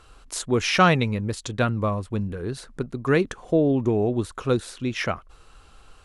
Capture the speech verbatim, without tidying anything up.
Lights were shining in Mister Dunbar's windows, but the great hall door was closely shut.